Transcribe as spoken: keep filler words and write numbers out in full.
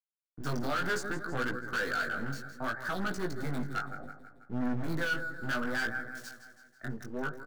The largest recorded prey items are helmeted guinea fowl, Numida meleagris, and dwarf